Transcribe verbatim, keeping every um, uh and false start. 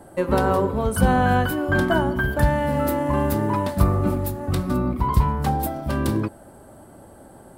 Levar o rosário da fé.